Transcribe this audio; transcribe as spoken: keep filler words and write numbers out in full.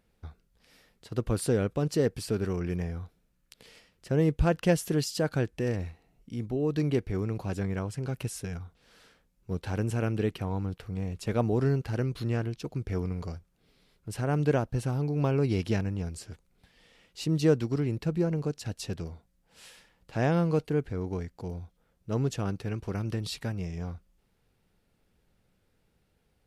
저도 벌써 열 번째 에피소드를 올리네요. 저는 이 팟캐스트를 시작할 때 이 모든 게 배우는 과정이라고 생각했어요. 뭐 다른 사람들의 경험을 통해 제가 모르는 다른 분야를 조금 배우는 것, 사람들 앞에서 한국말로 얘기하는 연습, 심지어 누구를 인터뷰하는 것 자체도 다양한 것들을 배우고 있고 너무 저한테는 보람된 시간이에요.